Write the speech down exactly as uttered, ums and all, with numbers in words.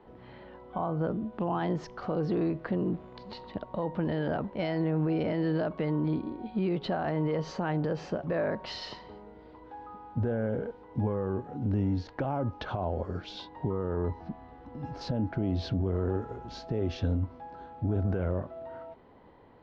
all the blinds closed. We couldn't open it up. And we ended up in Utah, and they assigned us barracks. There were these guard towers where sentries were stationed with their